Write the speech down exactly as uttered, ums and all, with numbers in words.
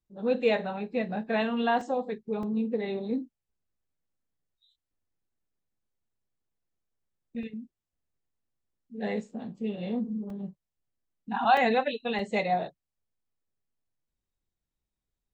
Es muy tierno, muy tierno. Crean un lazo afectivo muy increíble. Sí, ahí está, sí. Bueno. No, es la película en serio, a ver.